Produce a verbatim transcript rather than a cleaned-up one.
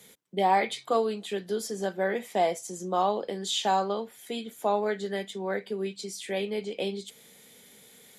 The article introduces a very fast, small, and shallow feed-forward network which is trained end-to-end.